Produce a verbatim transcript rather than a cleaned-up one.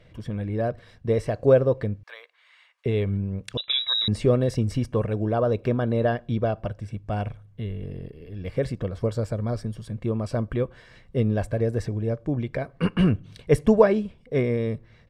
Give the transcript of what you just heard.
constitucionalidad de ese acuerdo que entre eh, menciones, insisto, regulaba de qué manera iba a participar eh, el ejército, las Fuerzas Armadas en su sentido más amplio, en las tareas de seguridad pública, estuvo ahí, eh,